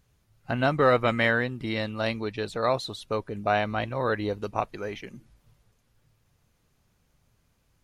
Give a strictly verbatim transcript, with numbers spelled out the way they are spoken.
A number of Amerindian languages are also spoken by a minority of the population.